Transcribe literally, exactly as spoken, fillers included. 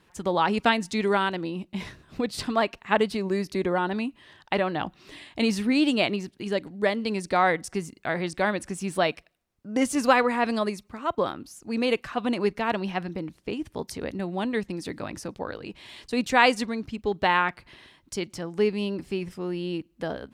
to the law. He finds Deuteronomy, which I'm like, how did you lose Deuteronomy? I don't know. And he's reading it and he's he's like rending his guards because or his garments because he's like, this is why we're having all these problems. We made a covenant with God and we haven't been faithful to it. No wonder things are going so poorly. So he tries to bring people back to, to living faithfully, the